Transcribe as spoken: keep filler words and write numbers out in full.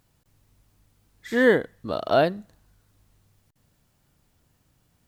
日文